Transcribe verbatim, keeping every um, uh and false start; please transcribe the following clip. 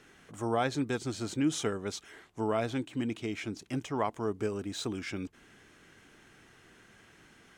Verizon Business's new service, Verizon Communications Interoperability Solution.